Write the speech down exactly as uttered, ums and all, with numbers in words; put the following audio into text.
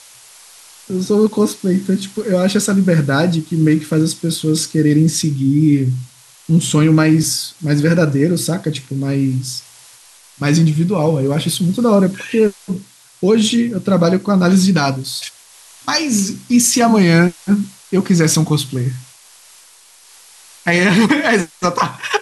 Eu sou do cosplay, então, tipo, eu acho essa liberdade que meio que faz as pessoas quererem seguir um sonho mais, mais verdadeiro, saca? Tipo, mais, mais individual. Eu acho isso muito da hora, porque hoje eu trabalho com análise de dados. Mas e se amanhã eu quiser ser um cosplayer? Aí é, é,